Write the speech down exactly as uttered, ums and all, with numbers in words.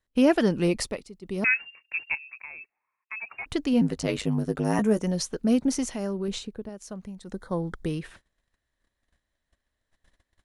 He evidently expected to be accepted the invitation with a glad readiness that made Missus Hale wish she could add something to the cold beef.